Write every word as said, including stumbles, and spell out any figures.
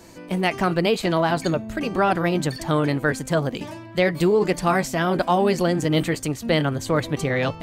and that combination allows them a pretty broad range of tone and versatility. Their dual guitar sound always lends an interesting spin on the source material,